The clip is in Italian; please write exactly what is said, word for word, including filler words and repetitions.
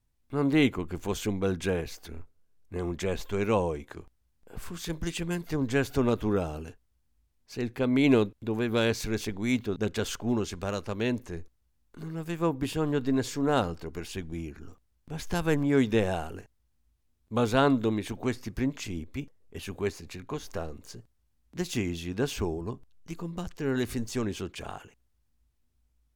Non dico che fosse un bel gesto, né un gesto eroico. Fu semplicemente un gesto naturale. Se il cammino doveva essere seguito da ciascuno separatamente, non avevo bisogno di nessun altro per seguirlo. Bastava il mio ideale. Basandomi su questi principi e su queste circostanze, decisi da solo di combattere le finzioni sociali.